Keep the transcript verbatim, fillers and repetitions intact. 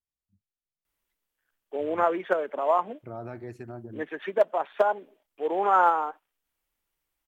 con una visa de trabajo, necesita pasar por una